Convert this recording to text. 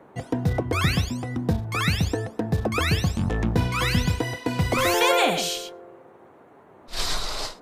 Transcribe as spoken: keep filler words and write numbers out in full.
Finish!